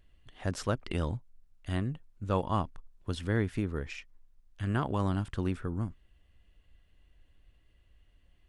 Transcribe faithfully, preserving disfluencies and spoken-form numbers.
had slept ill, and, though up, was very feverish, and not well enough to leave her room.